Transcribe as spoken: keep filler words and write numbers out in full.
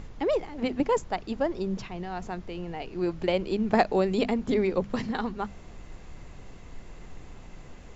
I mean be because like even in China or something like we'll blend in but only until we open our mouth